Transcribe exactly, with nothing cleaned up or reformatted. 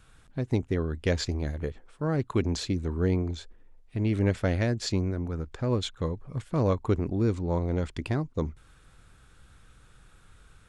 I think they were guessing at it, for I couldn't see the rings, and even if I had seen them with a telescope, a fellow couldn't live long enough to count them.